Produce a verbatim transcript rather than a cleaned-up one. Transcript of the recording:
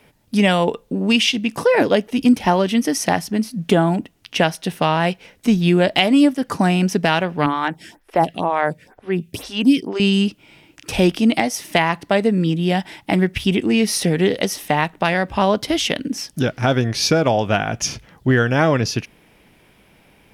you know, we should be clear, like the intelligence assessments don't justify the U S any of the claims about Iran that are repeatedly taken as fact by the media and repeatedly asserted as fact by our politicians. Yeah, having said all that, we are now in a situation